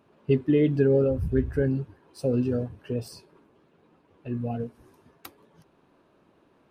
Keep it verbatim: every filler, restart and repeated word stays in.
He played the role of veteran soldier Chris Alvaro.